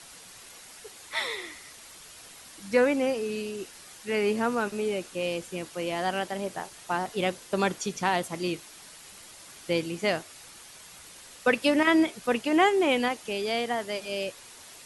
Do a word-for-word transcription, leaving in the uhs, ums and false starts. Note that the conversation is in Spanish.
Yo vine y le dije a mami de que si me podía dar la tarjeta para ir a tomar chicha al salir del liceo. Porque una, ne- porque una nena que ella era de